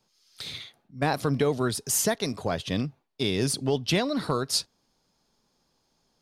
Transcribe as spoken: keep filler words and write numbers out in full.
Matt from Dover's second question is, will Jalen Hurts